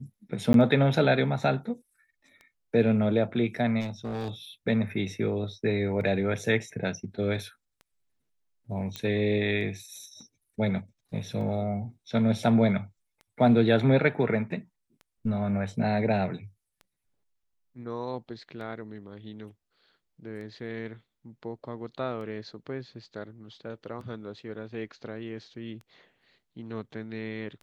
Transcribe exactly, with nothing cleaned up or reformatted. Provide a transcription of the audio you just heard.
pues uno tiene un salario más alto, pero no le aplican esos beneficios de horarios extras y todo eso. Entonces, bueno, eso, eso no es tan bueno. Cuando ya es muy recurrente, no, no es nada agradable. No, pues claro, me imagino. Debe ser un poco agotador eso, pues estar, no estar trabajando así horas extra y esto y, y no tener